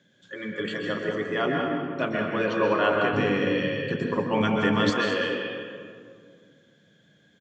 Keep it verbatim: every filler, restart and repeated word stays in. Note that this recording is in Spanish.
En inteligencia artificial también puedes lograr que te, que te propongan temas de